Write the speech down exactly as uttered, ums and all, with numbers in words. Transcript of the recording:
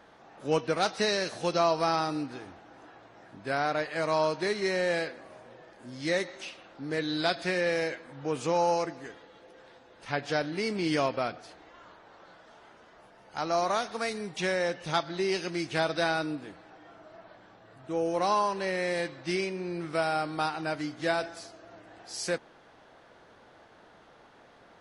قدرت خداوند در اراده یک ملت بزرگ تجلی می‌یابد. علی‌رغم اینکه تبلیغ می‌کردند دوران دین و معنویت سپ...